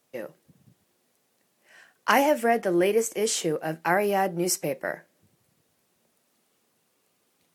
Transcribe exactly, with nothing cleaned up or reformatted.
I have read the latest issue of Ariad newspaper.